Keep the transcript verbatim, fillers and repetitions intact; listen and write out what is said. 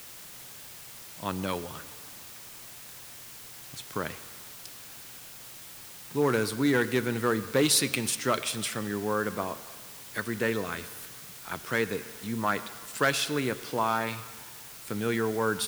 on no one. Let's pray. Lord, as we are given very basic instructions from your word about everyday life, I pray that you might freshly apply familiar words